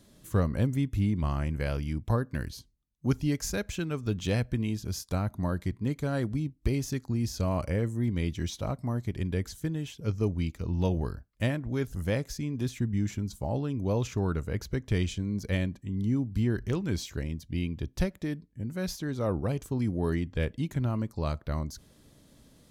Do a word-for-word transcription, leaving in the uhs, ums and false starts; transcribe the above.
from M V P Mine Value Partners. With the exception of the Japanese stock market Nikkei, we basically saw every major stock market index finish the week lower. And with vaccine distributions falling well short of expectations and new beer illness strains being detected, investors are rightfully worried that economic lockdowns